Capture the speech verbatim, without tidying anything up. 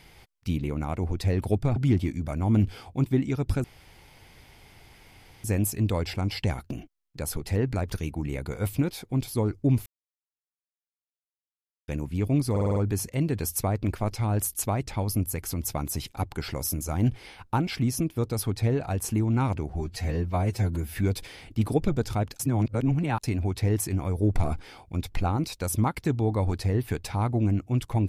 Die Leonardo Hotel-Gruppe hat Immobilie übernommen und will ihre Präsenz in Deutschland stärken. Das Hotel bleibt regulär geöffnet und soll umfassend. Die Renovierung soll bis Ende des zweiten Quartals zweitausendsechsundzwanzig abgeschlossen sein. Anschließend wird das Hotel als Leonardo Hotel weitergeführt. Die Gruppe betreibt neunzehn Hotels in Europa und plant das Magdeburger Hotel für Tagungen und Kongresse.